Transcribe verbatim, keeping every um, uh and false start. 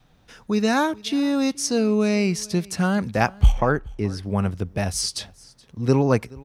Without you, it's a waste of time. That part is one of the best. Little like